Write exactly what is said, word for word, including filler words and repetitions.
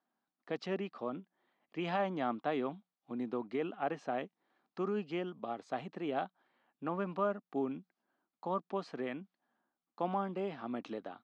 ᱠᱟᱪᱷᱟᱹᱨᱤ ᱠᱷᱚᱱ ᱨᱤᱦᱟᱹᱭ ᱧᱟᱢ ᱛᱟᱭᱚᱢ ᱩᱱᱤ ᱫᱚ ᱜᱮᱞ ᱟᱨᱮᱥᱟᱭ ᱛᱩᱨᱩᱭ ᱜᱮᱞ ᱵᱟᱨ ᱥᱟᱹᱦᱤᱛ ᱨᱮᱭᱟᱜ ᱱᱚᱵᱷᱮᱢᱵᱚᱨ ᱯᱩᱱ ᱠᱚᱨᱯᱥ ᱨᱮᱱ ᱠᱚᱢᱟᱱᱰ ᱮ ᱦᱟᱢᱮᱴ ᱞᱮᱫᱟ ᱾